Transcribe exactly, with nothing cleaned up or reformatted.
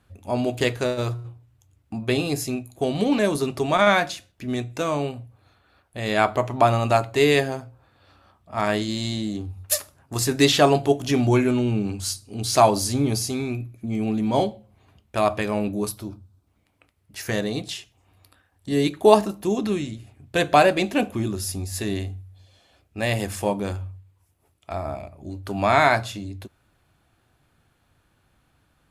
uma moqueca bem assim comum, né? Usando tomate, pimentão, é, a própria banana da terra. Aí você deixa ela um pouco de molho num um salzinho assim e um limão, pra ela pegar um gosto diferente. E aí corta tudo e prepara é bem tranquilo assim. Você, né, refoga a- o tomate,